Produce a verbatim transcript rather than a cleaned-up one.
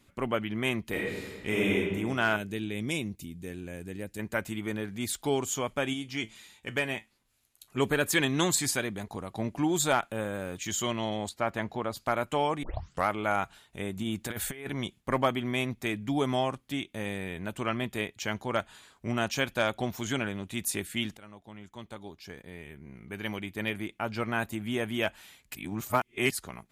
probabilmente eh, di una delle menti del, degli attentati di venerdì scorso a Parigi. Ebbene, l'operazione non si sarebbe ancora conclusa, eh, ci sono state ancora sparatorie, parla eh, di tre fermi, probabilmente due morti, eh, naturalmente c'è ancora una certa confusione, le notizie filtrano con il contagocce, eh, vedremo di tenervi aggiornati via via che escono.